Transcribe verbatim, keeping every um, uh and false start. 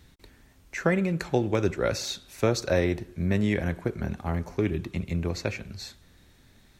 Training in cold weather dress, first aid, menu and equipment are included in indoor sessions.